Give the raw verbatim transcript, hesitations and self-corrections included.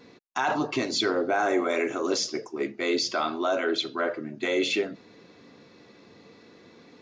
Applicants are evaluated holistically based on letters of recommendation,